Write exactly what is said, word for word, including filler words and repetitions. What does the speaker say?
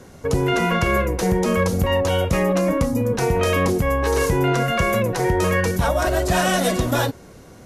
I wanna try it, man.